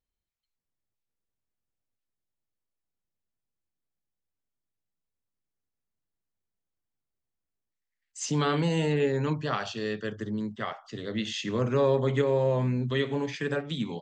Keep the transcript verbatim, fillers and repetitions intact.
Sì, ma a me non piace perdermi in chiacchiere, capisci? Vorrò- voglio, voglio conoscere dal vivo.